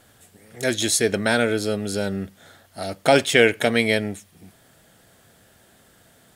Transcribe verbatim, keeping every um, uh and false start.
let's just say the mannerisms and uh, culture coming in